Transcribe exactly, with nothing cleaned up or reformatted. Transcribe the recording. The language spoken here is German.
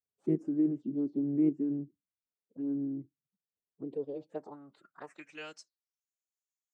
viel zu wenig über so Medien ähm, unterrichtet und aufgeklärt.